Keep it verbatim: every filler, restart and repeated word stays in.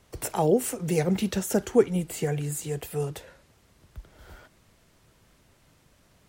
auf, während die Tastatur initialisiert wird.